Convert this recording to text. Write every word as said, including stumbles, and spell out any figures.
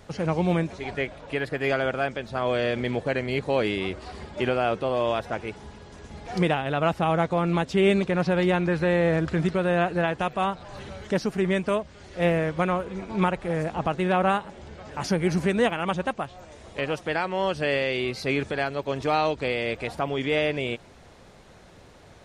Pues en algún momento. Si te quieres que te diga la verdad, he pensado en mi mujer, en mi hijo y, y lo he dado todo hasta aquí. Mira, el abrazo ahora con Machín, que no se veían desde el principio de la, de la etapa. Qué sufrimiento. Eh, bueno, Marc, eh, a partir de ahora a seguir sufriendo y a ganar más etapas. Eso esperamos eh, y seguir peleando con Joao, que, que está muy bien y